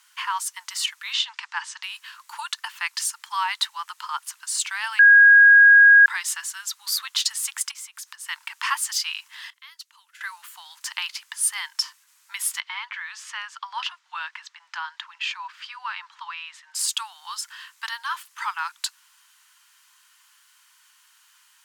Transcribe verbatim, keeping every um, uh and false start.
house and distribution capacity could affect supply to other parts of Australia. Processors will switch to sixty-six percent capacity and poultry will fall to eighty percent. Mister Andrews says a lot of work has been done to ensure fewer employees in stores, but enough product